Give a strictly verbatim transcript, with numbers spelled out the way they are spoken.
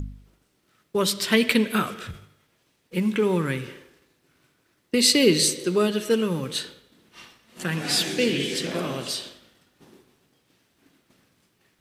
was taken up in glory. This is the word of the Lord. Thanks be to God.